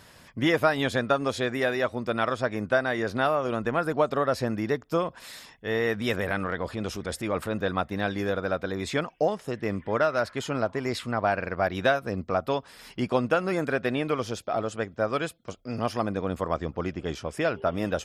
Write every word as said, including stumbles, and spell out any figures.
Diez años sentándose día a día junto a Ana Rosa Quintana y es nada, durante más de cuatro horas en directo, eh, diez veranos recogiendo su testigo al frente del matinal líder de la televisión, once temporadas, que eso en la tele es una barbaridad, en plató, y contando y entreteniendo los, a los espectadores, pues no solamente con información política y social, también de